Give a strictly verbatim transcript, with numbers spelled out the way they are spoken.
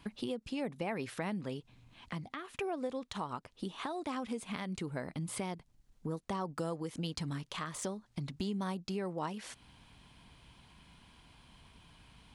He appeared very friendly, and after a little talk he held out his hand to her and said, "Wilt thou go with me to my castle and be my dear wife?"